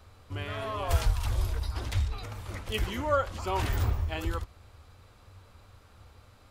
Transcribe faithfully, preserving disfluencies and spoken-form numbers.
Man, no. Yeah. If you are zoning and you're